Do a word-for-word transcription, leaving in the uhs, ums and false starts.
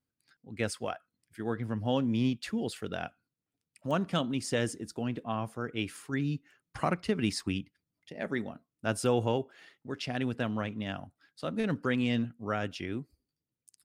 Well, guess what? If you're working from home, you need tools for that. One company says it's going to offer a free productivity suite to everyone. That's Zoho. We're chatting with them right now. So I'm going to bring in Raju.